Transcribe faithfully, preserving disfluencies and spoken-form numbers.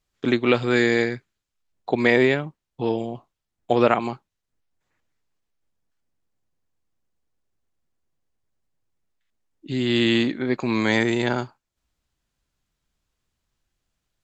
películas de comedia o, o drama. Y de comedia,